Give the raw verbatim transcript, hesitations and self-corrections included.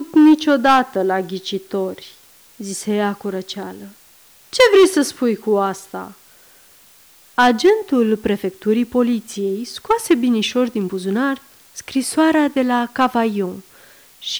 niciodată la ghicitori, zise ea cu răceală. Ce vrei să spui cu asta? Agentul prefecturii poliției scoase binișor din buzunar scrisoarea de la Cavaillon și